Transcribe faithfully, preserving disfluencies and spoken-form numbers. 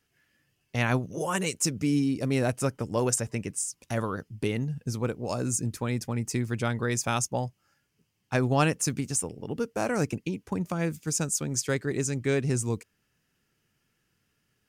And I want it to be, I mean, that's like the lowest I think it's ever been is what it was in twenty twenty-two for Jon Gray's fastball. I want it to be just a little bit better. Like an eight point five percent swing strike rate isn't good. His look